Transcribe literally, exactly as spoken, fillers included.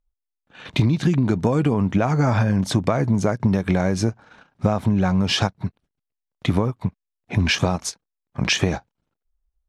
Die niedrigen Gebäude und Lagerhallen zu beiden Seiten der Gleise warfen lange Schatten. Die Wolken hingen schwarz und schwer.